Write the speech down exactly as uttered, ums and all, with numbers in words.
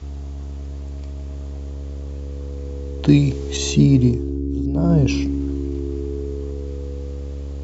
ты сири знаешь